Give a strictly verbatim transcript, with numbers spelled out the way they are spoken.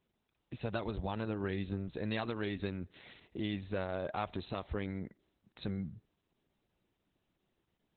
so that was one of the reasons. And the other reason is uh, after suffering some